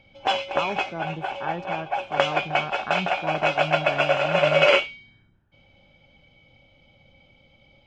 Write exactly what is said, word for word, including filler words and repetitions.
Aufgaben des Alltags vor lauter Anforderungen deiner Lieben.